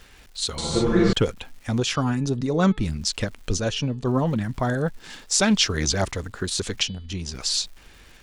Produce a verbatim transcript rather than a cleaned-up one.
So the priesthood and the shrines of the Olympians kept possession of the Roman Empire centuries after the crucifixion of Jesus.